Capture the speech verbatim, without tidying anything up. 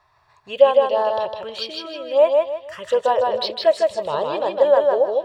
일하느라 바쁜 신우이네 가져갈 음식까지 더 많이 만들라고?